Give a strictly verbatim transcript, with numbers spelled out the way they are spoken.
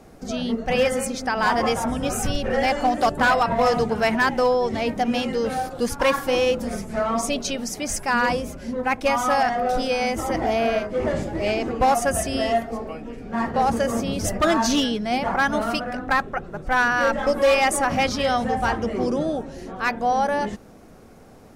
de empresas instaladas nesse município, né, com o total apoio do governador, né, e também dos, dos prefeitos, incentivos fiscais, para que essa, que essa é, é, possa, se, possa se expandir, né, para não ficar, para poder essa região do Vale do Puru agora